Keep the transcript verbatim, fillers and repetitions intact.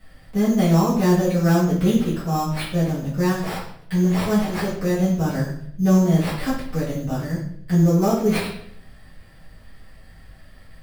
Then they all gathered around the dainty cloth spread on the grass, and the slices of bread and butter, known as cup bread and butter, and the lovely